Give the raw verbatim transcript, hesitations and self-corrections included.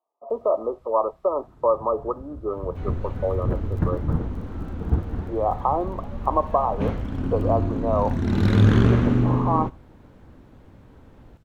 I think that makes a lot of sense, but Mike, what are you doing with your portfolio in this situation? Yeah, I'm I'm a buyer, because as we know, it's a cost